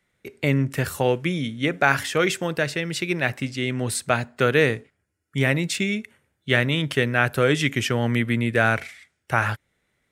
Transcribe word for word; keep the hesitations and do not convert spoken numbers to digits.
انتخابی یه بخشایش منتشر میشه که نتیجه مثبت داره. یعنی چی؟ یعنی اینکه نتایجی که شما میبینی در تحقیق